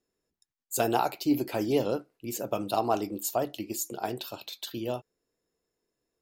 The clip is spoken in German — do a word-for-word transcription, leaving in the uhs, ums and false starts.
Seine aktive Karriere ließ er beim damaligen Zweitligisten Eintracht Trier